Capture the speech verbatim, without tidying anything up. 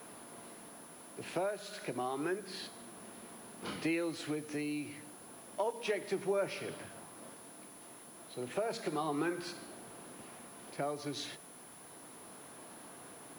The first commandment deals with the object of worship. So the first commandment tells us